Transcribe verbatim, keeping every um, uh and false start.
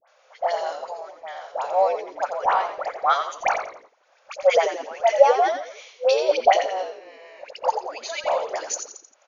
con parole un vocabolario informatica, della lingua italiana e ehm, con i suoi podcast.